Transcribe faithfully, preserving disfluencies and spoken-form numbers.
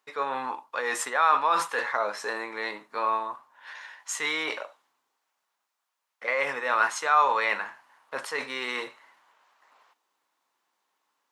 como, eh, se llama Monster House en inglés. Como, sí, es demasiado buena. Hasta que